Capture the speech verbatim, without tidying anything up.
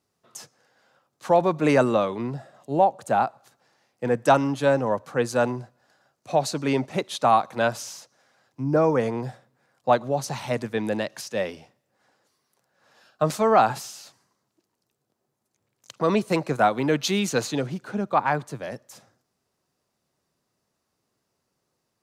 probably alone, locked up in a dungeon or a prison, possibly in pitch darkness, knowing like what's ahead of him the next day. And for us, when we think of that, we know Jesus, you know, he could have got out of it.